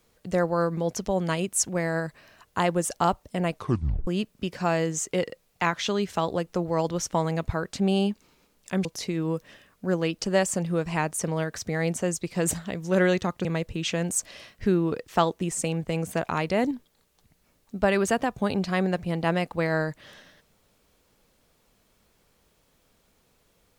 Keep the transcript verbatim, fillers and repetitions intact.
There were multiple nights where I was up and I couldn't sleep because it actually felt like the world was falling apart to me. I'm able to relate to this and who have had similar experiences because I've literally talked to my patients who felt these same things that I did. But it was at that point in time in the pandemic where